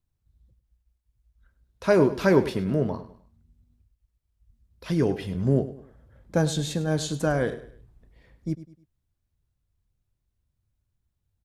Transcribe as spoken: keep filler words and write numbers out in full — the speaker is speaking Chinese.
它有它有屏幕吗？它有屏幕，但是现在是在一